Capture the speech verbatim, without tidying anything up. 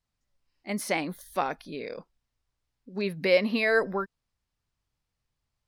and saying, fuck you. We've been here. We're